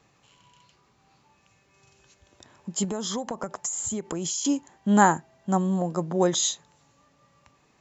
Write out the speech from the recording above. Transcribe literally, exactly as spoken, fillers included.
у тебя жопа как все поищи на намного больше